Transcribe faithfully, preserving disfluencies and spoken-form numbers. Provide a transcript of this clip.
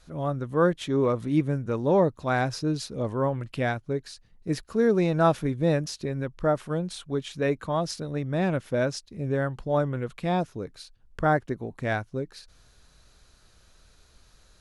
on the virtue of even the lower classes of Roman Catholics is clearly enough evinced in the preference which they constantly manifest in their employment of Catholics, practical Catholics.